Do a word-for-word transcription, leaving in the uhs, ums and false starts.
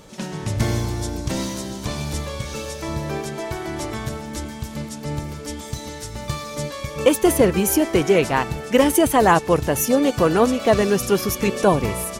Este servicio te llega gracias a la aportación económica de nuestros suscriptores.